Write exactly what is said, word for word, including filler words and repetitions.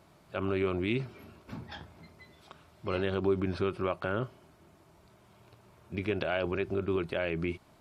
am na yoon wi bu la neexee booy bind suratul Waqi'a diggante aaya bu nekk nga dugal ci aaya bi